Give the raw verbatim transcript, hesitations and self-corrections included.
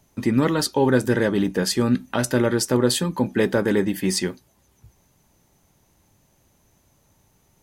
Continuar las obras de rehabilitación hasta la restauración completa del edificio.